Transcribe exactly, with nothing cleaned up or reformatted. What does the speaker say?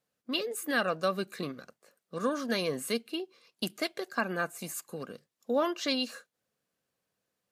Międzynarodowy klimat, różne języki i typy karnacji skóry. Łączy ich